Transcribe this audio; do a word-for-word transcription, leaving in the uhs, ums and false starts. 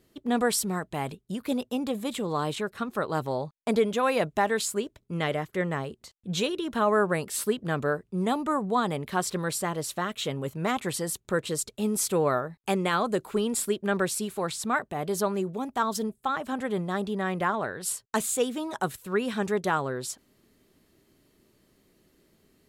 Sleep Number Smart Bed, you can individualize your comfort level and enjoy a better sleep night after night. J D Power ranks Sleep Number number one in customer satisfaction with mattresses purchased in-store. And now the Queen Sleep Number C four Smart Bed is only one thousand five hundred ninety-nine dollars, a saving of three hundred dollars.